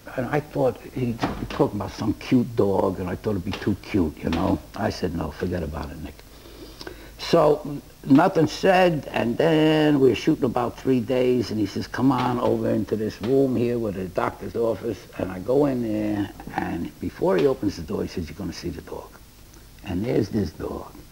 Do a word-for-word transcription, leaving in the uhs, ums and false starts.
And I thought, he talked about some cute dog, and I thought it'd be too cute, you know. I said, no, forget about it, Nick. So, nothing said, and then we were shooting about three days, and he says, come on over into this room here with the doctor's office. And I go in there, and before he opens the door, he says, you're going to see the dog. And there's this dog.